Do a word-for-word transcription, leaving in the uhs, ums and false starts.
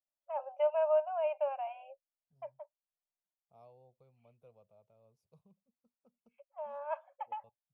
अब जो मैं बोलूं वही तो हो रहा है। हम्म, हाँ वो कोई मंत्र बताता है उसको। हाँ। बहुत